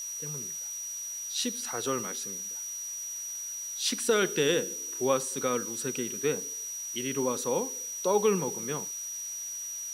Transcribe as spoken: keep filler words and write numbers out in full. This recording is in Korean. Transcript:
때문입니다. 십사 절 말씀입니다. 식사할 때 보아스가 룻에게 이르되 이리로 와서 떡을 먹으며